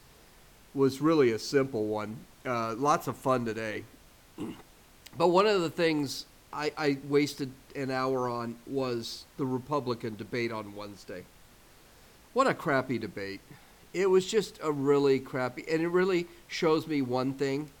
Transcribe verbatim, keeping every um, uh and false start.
was really a simple one. Uh, lots of fun today. But one of the things I, I wasted an hour on was the Republican debate on Wednesday. What a crappy debate. It was just a really crappy, and it really shows me one thing.